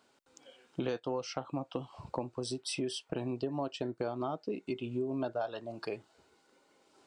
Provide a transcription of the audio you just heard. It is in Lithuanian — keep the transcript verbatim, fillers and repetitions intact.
Lietuvos šachmatų kompozicijų sprendimo čempionatai ir jų medalininkai.